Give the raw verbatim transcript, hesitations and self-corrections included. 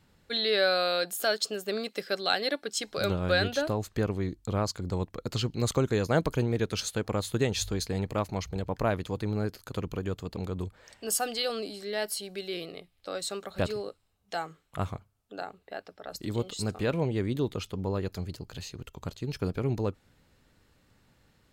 были достаточно знаменитые хедлайнеры по типу М-бенда. Да, я читал в первый раз, когда вот... Это же, насколько я знаю, по крайней мере, это шестой парад студенчества. Если я не прав, можешь меня поправить. Вот именно этот, который пройдет в этом году. На самом деле он является юбилейный. То есть он проходил... Пятый. Да. Ага. Да, пятый парад студенчества. И вот на первом я видел то, что была... Я там видел красивую такую картиночку. На первом была...